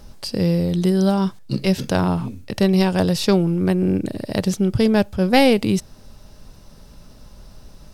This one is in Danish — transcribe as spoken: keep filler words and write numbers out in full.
øh, ledere efter den her relation, men er det sådan primært privat i